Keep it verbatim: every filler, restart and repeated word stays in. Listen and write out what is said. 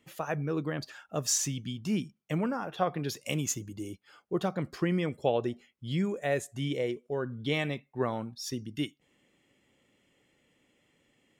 five milligrams of C B D. And we're not talking just any C B D. We're talking premium quality U S D A organic grown C B D.